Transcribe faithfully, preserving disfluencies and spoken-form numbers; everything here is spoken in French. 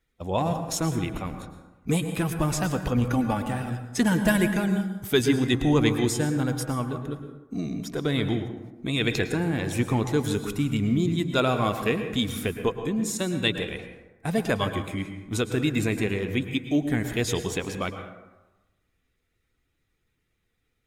avoir sans vous les prendre. Mais quand vous pensez à votre premier compte bancaire, tu sais, dans le temps à l'école, là, vous faisiez vos dépôts avec vos scènes dans la petite enveloppe. Là. Hum, c'était bien beau. Mais avec le temps, ce vieux compte-là vous a coûté des milliers de dollars en frais, puis vous ne faites pas une scène d'intérêt. Avec la Banque Q, vous obtenez des intérêts élevés et aucun frais sur vos services bancaires.